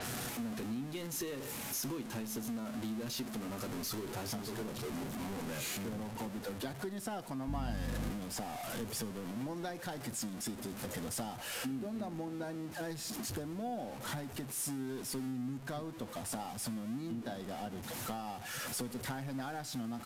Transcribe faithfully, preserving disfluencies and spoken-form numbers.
なんか人間性すごい大切なリーダーシップの中でもすごい大切なところだと思うね。喜びと逆にさ、この前のさエピソードの問題解決について言ったけどさ、うん、どんな問題に対しても解決それに向かうとかさ、その忍耐があるとか、そういった大変な嵐の中